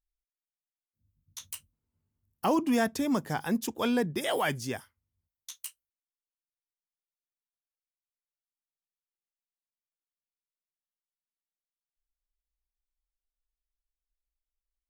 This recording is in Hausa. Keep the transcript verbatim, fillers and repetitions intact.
Audu ya taimaka an ci ƙwallo da yawa jiya.